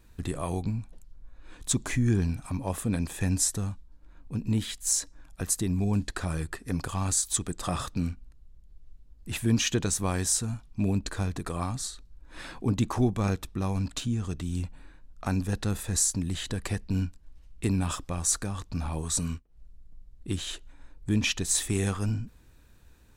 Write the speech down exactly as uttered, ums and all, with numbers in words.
die Augen, zu kühlen am offenen Fenster und nichts als den Mondkalk im Gras zu betrachten. Ich wünschte das weiße, mondkalte Gras und die kobaltblauen Tiere, die an wetterfesten Lichterketten in Nachbars Garten hausen. Ich wünschte Sphären